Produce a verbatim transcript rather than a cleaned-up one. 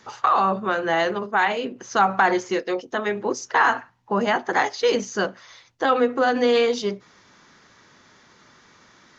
forma, né? Não vai só aparecer, eu tenho que também buscar, correr atrás disso. Então, me planeje.